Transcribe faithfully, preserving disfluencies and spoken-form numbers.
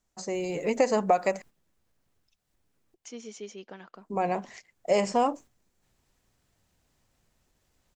Sí, ¿viste esos buckets? Sí, sí, sí, sí, conozco. Bueno, eso.